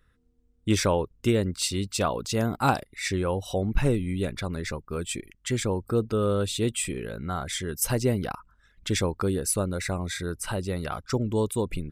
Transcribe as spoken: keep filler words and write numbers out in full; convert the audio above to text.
一首踮起脚尖爱是由洪佩瑜演唱的一首歌曲，这首歌的写曲人呢是蔡健雅，这首歌也算得上是蔡健雅众多作品